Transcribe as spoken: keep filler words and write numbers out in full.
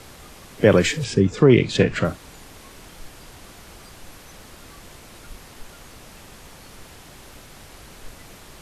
embellish C three, et cetera.